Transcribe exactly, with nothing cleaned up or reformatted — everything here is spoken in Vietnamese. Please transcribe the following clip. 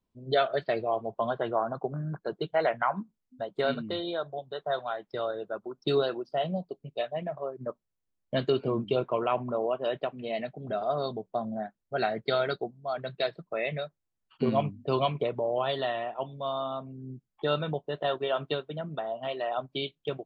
Do ở Sài Gòn, một phần ở Sài Gòn nó cũng thời tiết khá là nóng, mà chơi mấy Ừ. cái ờ, môn thể thao ngoài trời vào buổi trưa hay buổi sáng á, tôi cũng cảm thấy nó hơi nực, nên tôi thường chơi cầu lông đồ á, thì ở trong nhà nó cũng đỡ hơn một phần nè, với lại chơi nó cũng ờ, nâng cao sức khỏe nữa. Ừ. Thường ông thường ông chạy bộ hay là ông ờ, chơi mấy môn thể thao kia, ông chơi với nhóm bạn hay là ông chỉ chơi một